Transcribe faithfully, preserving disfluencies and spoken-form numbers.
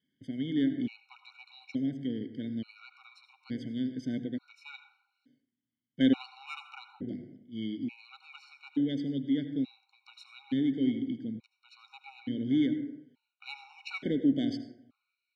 familia y más que, que las navidades son en esa época. Pero y, y tuve hace unos días con médicos y, y con tecnología preocupación